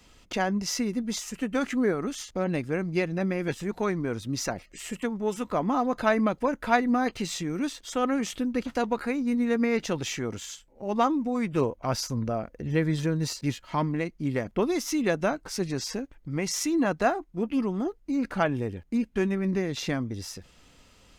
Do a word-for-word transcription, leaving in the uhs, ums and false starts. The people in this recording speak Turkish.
kendisiydi. Biz sütü dökmüyoruz. Örnek veriyorum, yerine meyve suyu koymuyoruz misal. Sütün bozuk ama ama kaymak var. Kaymağı kesiyoruz. Sonra üstündeki tabakayı yenilemeye çalışıyoruz. Olan buydu aslında revizyonist bir hamle ile. Dolayısıyla da kısacası Messina da bu durumun ilk halleri. İlk döneminde yaşayan birisi.